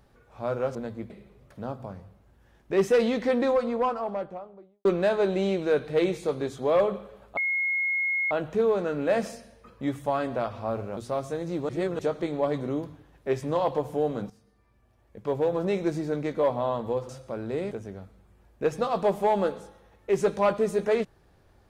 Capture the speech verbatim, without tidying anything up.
हर रस की ना पाए. They say you can do what you want on my tongue, but you will never leave the taste of this world until and unless you find that har ras. Satsang ji, jumping Waheguru is not a performance. A performance nahi ki sun ke kaho haan bahut palle. That's not a performance. It's a participation.